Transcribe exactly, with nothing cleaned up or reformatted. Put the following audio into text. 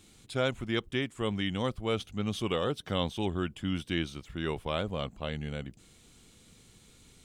Time for the update from the Northwest Minnesota Arts Council, heard Tuesdays at three oh five on Pioneer ninety.